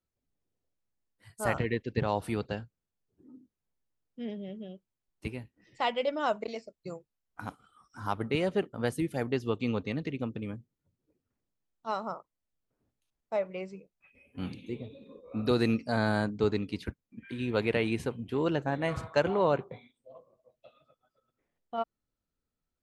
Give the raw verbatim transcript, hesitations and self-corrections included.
हाँ। सैटरडे तो तेरा ऑफ ही होता है। हम्म हम्म हम्म। ठीक है। सैटरडे में हाफ डे ले सकती हूँ। हाँ, हाफ डे या फिर वैसे भी फाइव डेज वर्किंग होती है ना तेरी कंपनी में। हाँ हाँ, फाइव डेज ही। हम्म, ठीक है। दो दिन अ, दो दिन की छुट्टी वगैरह ये सब जो लगाना है कर लो और क्या। हाँ